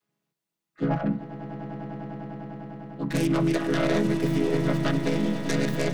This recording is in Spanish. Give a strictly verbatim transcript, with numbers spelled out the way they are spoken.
Ok, no, mira, la verdad es que sí, es bastante interesante.